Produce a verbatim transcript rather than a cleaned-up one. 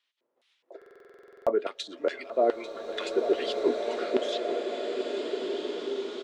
Ich habe dazu beigetragen, dass der Bericht vom Ausschuss